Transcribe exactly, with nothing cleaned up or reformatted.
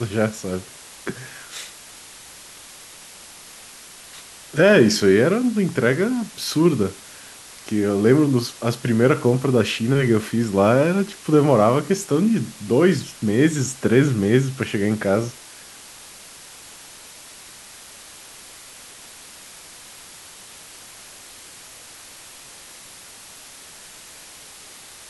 Tu já sabe. É, isso aí era uma entrega absurda. Que eu lembro dos, as primeiras compras da China que eu fiz lá era tipo, demorava questão de dois meses, três meses pra chegar em casa.